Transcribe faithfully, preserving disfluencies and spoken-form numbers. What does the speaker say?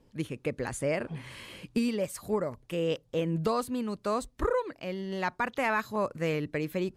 Dije, qué placer. Y les juro que en dos minutos, ¡prum!, en la parte de abajo del periférico